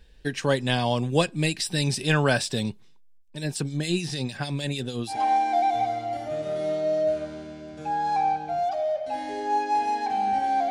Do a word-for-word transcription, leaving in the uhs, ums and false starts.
research right now on what makes things interesting, and it's amazing how many of those